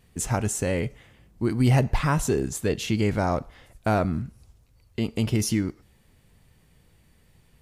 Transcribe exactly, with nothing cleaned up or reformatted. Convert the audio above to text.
is how to say, we, we had passes that she gave out um, in, in case you